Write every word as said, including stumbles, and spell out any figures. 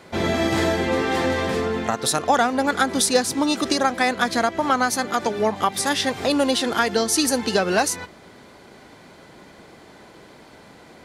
Ratusan orang dengan antusias mengikuti rangkaian acara pemanasan atau warm-up session Indonesian Idol Season tiga belas